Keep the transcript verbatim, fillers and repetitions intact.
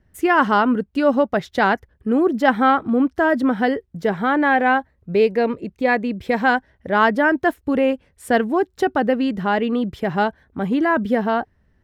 तस्याः मृत्योः पश्चात् नूर् जहाँ, मुम्ताज् महल्, जहानारा बेगम् इत्यादिभ्यः राजान्तःपुरे सर्वोच्चपदवीधारिणीभ्यः महिलाभ्यः